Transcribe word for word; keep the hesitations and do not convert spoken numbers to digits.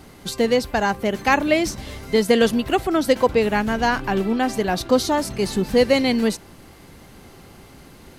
ustedes para acercarles desde los micrófonos de COPE Granada algunas de las cosas que suceden en nuestra